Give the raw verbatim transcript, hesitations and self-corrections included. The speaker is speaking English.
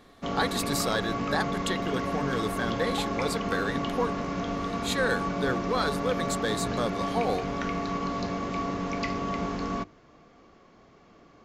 I just decided that particular corner of the foundation wasn't very important. Sure, there was living space above the hole,